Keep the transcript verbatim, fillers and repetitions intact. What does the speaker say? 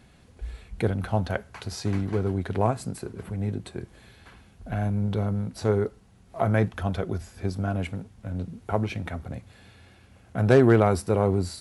get in contact to see whether we could license it if we needed to. And um, so I made contact with his management and publishing company, and they realized that I was